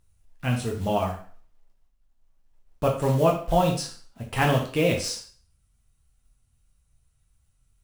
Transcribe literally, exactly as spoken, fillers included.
answered Mar. But from what point I cannot guess.